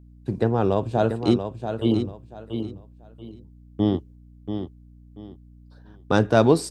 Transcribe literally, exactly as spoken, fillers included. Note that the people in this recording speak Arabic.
في الجامعة اللي هو مش عارف ايه ايه ايه. مم. مم. ما انت بص،